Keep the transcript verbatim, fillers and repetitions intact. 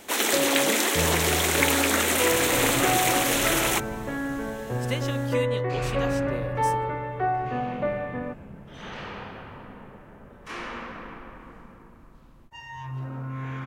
自転車を急に押し出してですね、